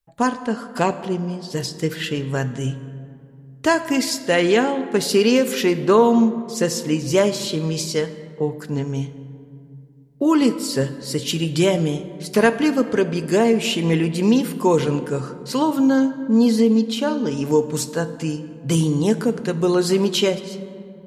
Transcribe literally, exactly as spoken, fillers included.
в партах каплями застывшей воды. Так и стоял посеревший дом со слезящимися окнами. Улица с очередями, с торопливо пробегающими людьми в кожанках, словно не замечала его пустоты, да и некогда было замечать.